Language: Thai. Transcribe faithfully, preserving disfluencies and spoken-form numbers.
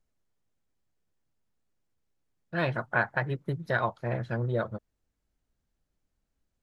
ใช่ครับอาอาทิตย์ที่จะออกแค่ครั้งเดียวครับ